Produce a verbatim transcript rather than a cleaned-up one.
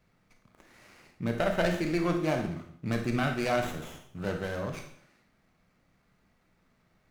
Μετά θα έχει λίγο διάλειμμα, με την άδειά σας βεβαίως,